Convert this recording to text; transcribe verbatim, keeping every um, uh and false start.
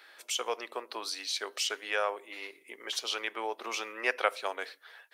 w przewodni kontuzji się przewijał i, i myślę, że nie było drużyn nietrafionych